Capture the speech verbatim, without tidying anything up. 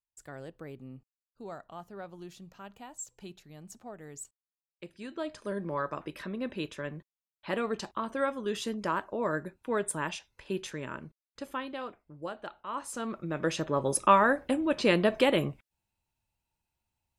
Scarlett Braden, who are Author Revolution Podcast Patreon supporters. If you'd like to learn more about becoming a patron, head over to authorrevolution.org forward slash Patreon to find out what the awesome membership levels are and what you end up getting.